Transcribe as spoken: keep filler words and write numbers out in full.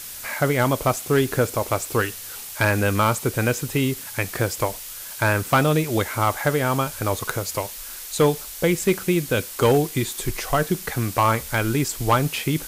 having armor plus three, curse stall plus three, and then master tenacity and curse stall. And finally, we have heavy armor and also curse stall. So basically the goal is to try to combine at least one chip